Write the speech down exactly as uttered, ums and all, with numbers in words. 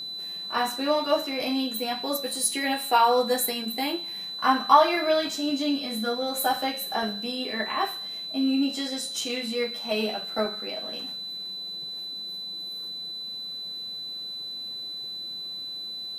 Uh, so we won't go through any examples, but just you're going to follow the same thing. Um, all you're really changing is the little suffix of B or F, and you need to just choose your K appropriately.